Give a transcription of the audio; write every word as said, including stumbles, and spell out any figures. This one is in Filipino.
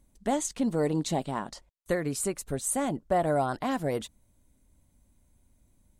Best converting checkout. thirty-six percent better on average.